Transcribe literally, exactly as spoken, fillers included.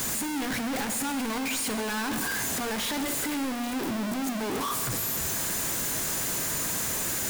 seigneurie à Saint-Georges-sur-l'Ain, dans la Châtellenie de Gisbourg.